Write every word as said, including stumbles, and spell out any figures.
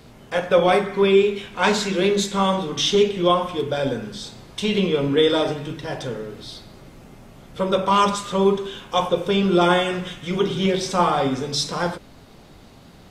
At the White Quay, icy rainstorms would shake you off your balance, tearing your umbrellas into tatters. From the parched throat of the famed lion, you would hear sighs and stifle.